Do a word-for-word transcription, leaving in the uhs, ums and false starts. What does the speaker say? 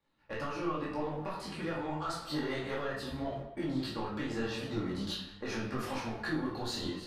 est un jeu indépendant particulièrement inspiré et relativement unique dans le paysage vidéoludique, et je ne peux franchement que vous le conseiller.